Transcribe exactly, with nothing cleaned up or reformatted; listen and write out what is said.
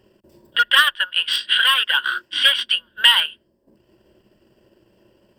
De datum is vrijdag zestien mei.